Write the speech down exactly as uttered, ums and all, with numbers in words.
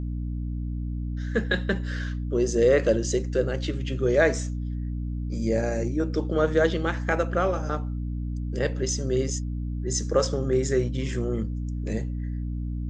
Pois é, cara, eu sei que tu é nativo de Goiás. E aí eu tô com uma viagem marcada para lá, né? Para esse mês, esse próximo mês aí de junho, né?